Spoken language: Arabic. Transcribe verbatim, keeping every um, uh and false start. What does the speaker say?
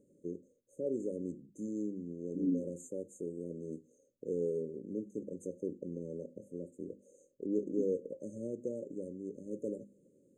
خارج عن الدين والممارسات يعني ممكن أن تقول أنها لا أخلاقية، وهذا يعني هذا